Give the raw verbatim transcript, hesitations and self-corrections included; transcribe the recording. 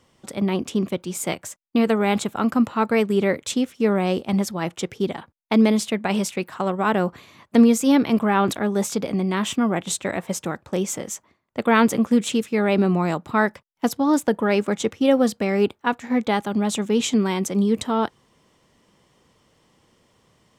in nineteen fifty-six near the ranch of Uncompahgre leader Chief Ouray and his wife Chipeta. Administered by History Colorado, the museum and grounds are listed in the National Register of Historic Places. The grounds include Chief Ouray Memorial Park, as well as the grave where Chipeta was buried after her death on reservation lands in Utah